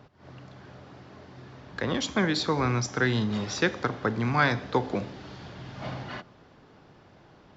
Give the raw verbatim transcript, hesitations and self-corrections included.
Конечно, веселое настроение сектор поднимает току.